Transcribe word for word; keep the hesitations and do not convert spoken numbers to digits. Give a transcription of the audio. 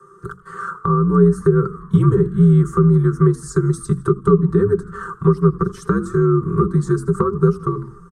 Но если имя и фамилию вместе совместить, то Тоби Дэвид можно прочитать, ну, это известный факт, да, что